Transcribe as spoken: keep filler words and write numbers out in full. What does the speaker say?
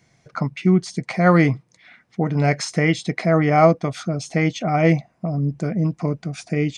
computes the carry for the next stage, the carry out of uh, stage I and the input of stage